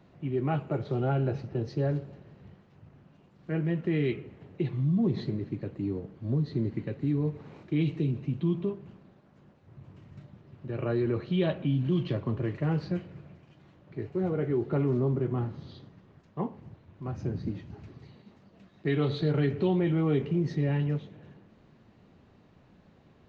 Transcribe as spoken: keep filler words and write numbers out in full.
y demás personal asistencial, realmente es muy significativo, muy significativo que este Instituto de Radiología y Lucha contra el Cáncer, que después habrá que buscarle un nombre más, ¿no? más sencillo, pero se retome luego de quince años